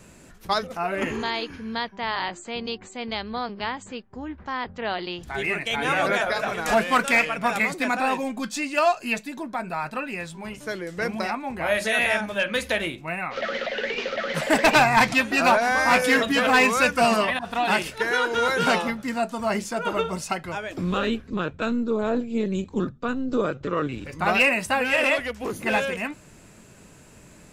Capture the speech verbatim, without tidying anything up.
Falta. A ver. Mike mata a Cenix en Among Us y culpa a Trolli. Está bien, ¿por qué no? Pues porque, porque estoy matado con un cuchillo y estoy culpando a Trolli. Es muy, se lo inventa. Es muy Among Us. Puede ser del Mystery. Bueno. Aquí empieza, aquí empieza a irse todo. Aquí, bueno. Aquí empieza todo a irse a tomar por saco. A ver. Mike matando a alguien y culpando a Trolli. Está bien, está bien, eh. Que la tenemos.